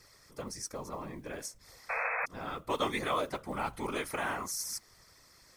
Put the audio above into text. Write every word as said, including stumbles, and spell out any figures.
tam získal zelený dres. Potom vyhral etapu na Tour de France,